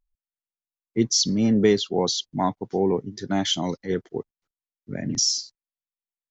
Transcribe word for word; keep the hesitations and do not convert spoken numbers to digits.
Its main base was Marco Polo International Airport, Venice.